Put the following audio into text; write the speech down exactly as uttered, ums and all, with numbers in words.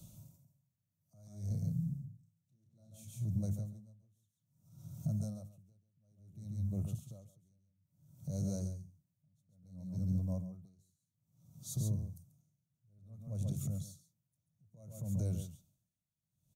I take lunch with my family members, and then after that my routine work starts again, as I am spending on the, the normal days. So there's not much difference apart from there's